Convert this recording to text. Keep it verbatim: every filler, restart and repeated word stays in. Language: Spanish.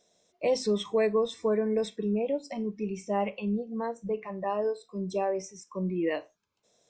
Esos juegos fueron los primeros en utilizar enigmas de candados con llaves escondidas.